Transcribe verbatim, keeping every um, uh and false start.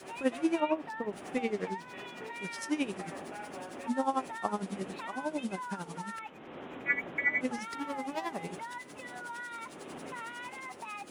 but he also fears the sea, not on his own account, his dear life.